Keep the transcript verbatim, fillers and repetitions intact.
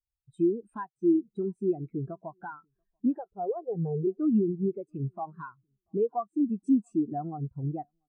主法治重視人權嘅國家，以及台灣人民亦都願意嘅情況下，美國先至支持兩岸統一。